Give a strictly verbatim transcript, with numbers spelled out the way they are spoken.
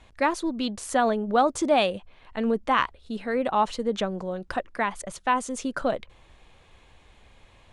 Grass will be selling well today, and with that, he hurried off to the jungle and cut grass as fast as he could.